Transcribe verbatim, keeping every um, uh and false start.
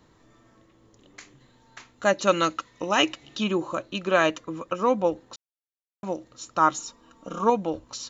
Котенок лайк Кирюха играет в Roblox Starz. Roblox